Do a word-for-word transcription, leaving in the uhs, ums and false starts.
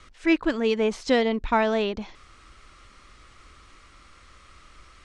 Frequently they stood and parleyed.